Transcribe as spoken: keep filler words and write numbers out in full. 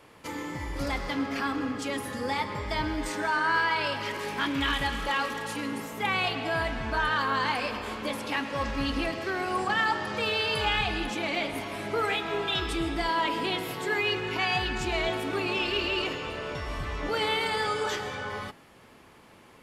Let them come, just let them try. I'm not about to say goodbye. This camp will be here throughout the ages, written into the history pages. We will